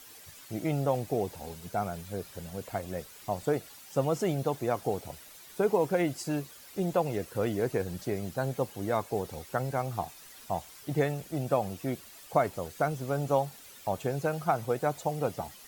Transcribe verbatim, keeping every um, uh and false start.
你运动过头，你当然会可能会太累。好，所以什么事情都不要过头。水果可以吃，运动也可以，而且很建议，但是都不要过头，刚刚好。好，一天运动你去快走三十分钟，好，全身汗，回家冲个澡，